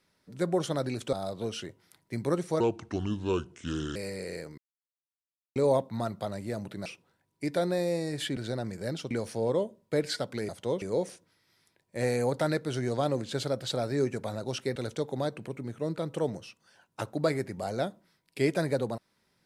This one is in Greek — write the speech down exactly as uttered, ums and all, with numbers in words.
δεν μπορούσα να αντιληφθώ να δώσει. Την πρώτη φορά που τον είδα και. Ε, λέω Upman, Παναγία μου την άσου. Ήταν Series ένα μηδέν στο λεωφόρο, πέρσι στα play αυτό, off. Ε, όταν έπαιζε ο Γιοβάνοβιτς τέσσερα τέσσερα δύο και ο Παναγός και το τελευταίο κομμάτι του πρώτου μηχρόνου ήταν τρόμος. Ακούμπαγε την μπάλα και ήταν για τον Παναγό